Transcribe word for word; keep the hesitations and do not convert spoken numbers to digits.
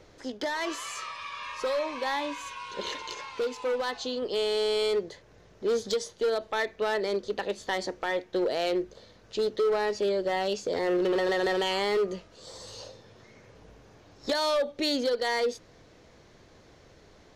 Okay guys, so guys, thanks for watching, and this is just still a part one, and kita-kits tayo sa part two, and three, two, one, see you guys, and yo, peace yo guys.